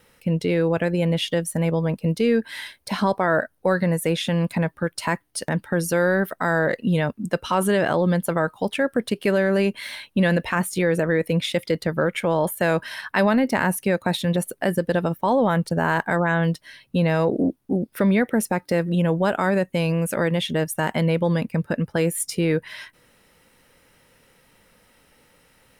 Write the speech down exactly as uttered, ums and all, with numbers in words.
can do? What are the initiatives Enablement can do to help our organization kind of protect and preserve our, you know, the positive elements of our culture, particularly, you know, in the past years, everything shifted to virtual. So I wanted to ask you a question just as a bit of a follow-on to that around, you know, from your perspective, you know, what are the things or initiatives that Enablement can put in place to